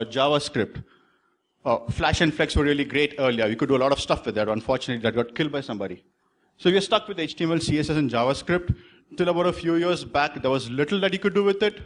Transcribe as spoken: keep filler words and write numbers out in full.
JavaScript. Uh, Flash and Flex were really great earlier. You could do a lot of stuff with that. Unfortunately, that got killed by somebody. So we are stuck with H T M L, C S S, and JavaScript. Till about a few years back, there was little that you could do with it.